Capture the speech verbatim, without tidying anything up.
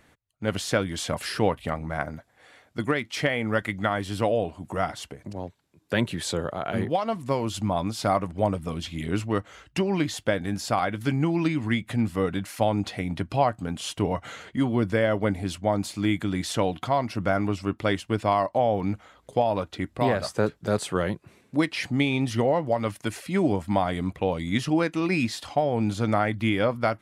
Never sell yourself short, young man. The great chain recognizes all who grasp it. Well, thank you, sir. I... And one of those months out of one of those years were duly spent inside of the newly reconverted Fontaine department store. You were there when his once legally sold contraband was replaced with our own quality product. Yes, that, that's right. Which means you're one of the few of my employees who at least hones an idea of that